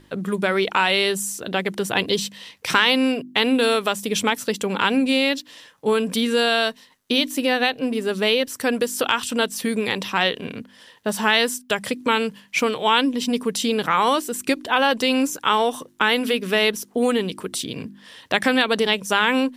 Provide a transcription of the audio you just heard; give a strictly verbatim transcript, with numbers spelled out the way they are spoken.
Blueberry Eis. Da gibt es eigentlich kein Ende, was die Geschmacksrichtung angeht. Und diese E-Zigaretten, diese Vapes, können bis zu achthundert Zügen enthalten. Das heißt, da kriegt man schon ordentlich Nikotin raus. Es gibt allerdings auch Einweg-Vapes ohne Nikotin. Da können wir aber direkt sagen,